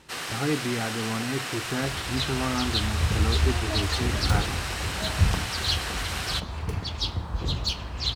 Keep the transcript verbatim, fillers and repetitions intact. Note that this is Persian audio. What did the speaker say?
های بی‌ادبانه کوچک می‌توانند به مشکلات بزرگتری ختم